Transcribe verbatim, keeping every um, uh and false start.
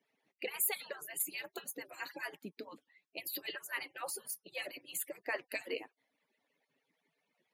Crece en los desiertos de baja altitud, en suelos arenosos y arenisca calcárea.